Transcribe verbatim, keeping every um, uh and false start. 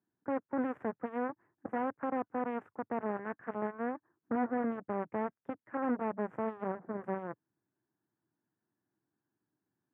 Police सफैयो जायफोरा बर' scooter लाना खारलाङो महरनि बाइकआ किक खालामबाबो जायगायाव हमजायो।